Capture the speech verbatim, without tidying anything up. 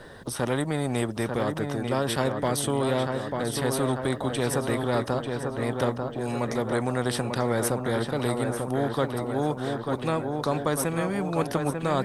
Salary में नहीं नहीं दे पाते थे, ला- शायद पाँच सौ या छः सौ रुपये कुछ ऐसा देख रहा था मैं तब। वो मतलब रेमुनरेशन था वैसा प्लेयर का, लेकिन वो कट वो उतना कम पैसे में भी मतलब उतना